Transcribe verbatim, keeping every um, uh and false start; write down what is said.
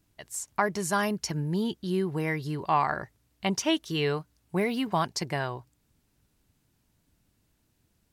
are designed to meet you where you are and take you where you want to go.